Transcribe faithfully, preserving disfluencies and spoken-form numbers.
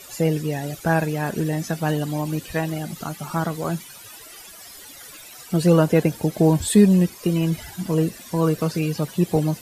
selviää ja pärjää. Yleensä välillä mulla on migreenejä, mutta aika harvoin. No silloin tietenkin kun synnytti, niin oli, oli tosi iso kipu, mutta